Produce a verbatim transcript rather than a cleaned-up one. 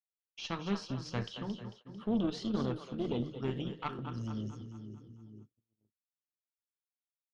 Chargé Sims Action fonde aussi dans la foulée la librairie Art Disease.